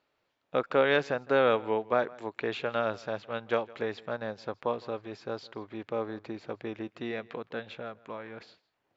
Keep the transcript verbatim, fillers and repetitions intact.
A career center will provide vocational assessment, job placement, and support services to people with disabilities and potential employers.